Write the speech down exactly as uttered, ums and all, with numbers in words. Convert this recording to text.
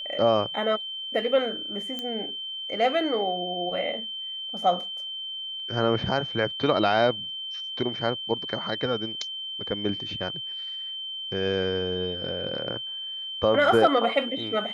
اه. انا تقريبا لسيزون حداشر وفصلت. انا مش عارف، لعبت له العاب، شفت له مش عارف برضه كام حاجه كده، بعدين ما كملتش يعني. آه... انا طب. اصلا ما بحبش مم. ما